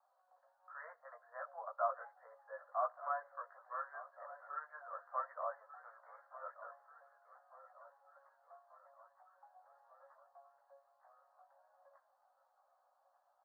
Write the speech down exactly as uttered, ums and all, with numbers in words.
Create an example About Us page that is optimized for conversions and encourages our target audience to engage with our services.